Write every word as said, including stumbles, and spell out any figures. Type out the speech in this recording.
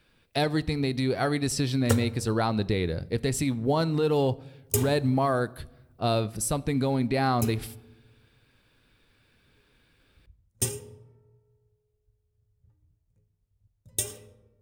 everything they do, every decision they make is around the data. If they see one little red mark of something going down, they f-